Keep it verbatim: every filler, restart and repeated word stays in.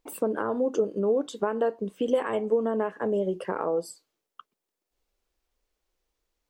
Von Armut und Not wanderten viele Einwohner nach Amerika aus.